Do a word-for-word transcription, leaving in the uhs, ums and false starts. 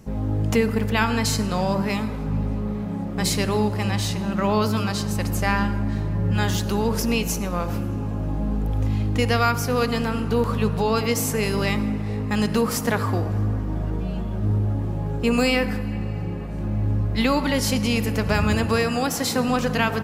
Ти укріпляв наші ноги, наші руки, наш розум, наші серця, наш дух зміцнював. Ти давав сьогодні нам дух любові, сили, а не дух страху. І ми, як люблячі діти тебе, ми не боїмося, що може трапити